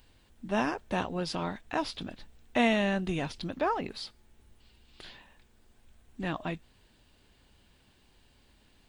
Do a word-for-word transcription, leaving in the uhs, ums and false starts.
that that was our estimate and the estimate values. Now I